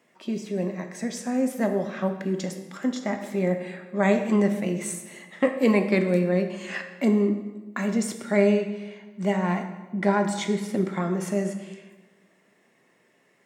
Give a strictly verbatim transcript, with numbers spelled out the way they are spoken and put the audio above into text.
you through an exercise that will help you just punch that fear right in the face in a good way, right? And I just pray that God's truths and promises